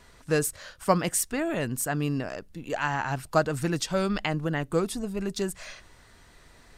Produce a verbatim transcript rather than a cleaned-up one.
this from experience. I mean, I, I've got a village home, and when I go to the villages,